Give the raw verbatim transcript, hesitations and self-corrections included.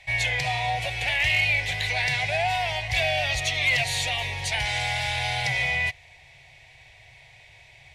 till all the pain's a cloud of dust. Yes, sometimes